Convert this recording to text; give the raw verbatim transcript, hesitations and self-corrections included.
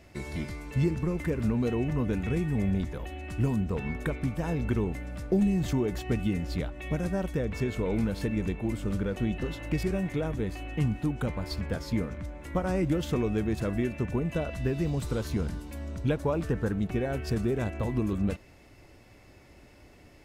y el broker número uno del Reino Unido, London Capital Group, unen su experiencia para darte acceso a una serie de cursos gratuitos que serán claves en tu capacitación. Para ello solo debes abrir tu cuenta de demostración, la cual te permitirá acceder a todos los mercados